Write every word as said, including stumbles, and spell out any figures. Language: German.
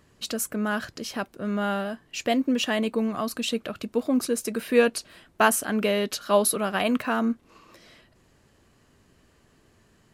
ich das gemacht. Ich habe immer Spendenbescheinigungen ausgeschickt, auch die Buchungsliste geführt, was an Geld raus oder rein kam.